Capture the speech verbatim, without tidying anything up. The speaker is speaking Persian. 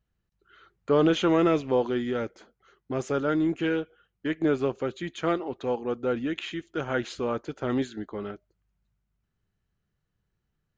دانش من از واقعیت، مثلا اینکه یک نظافتچی چند اتاق را در یک شیفت هشت ساعته تمیز می‌کند.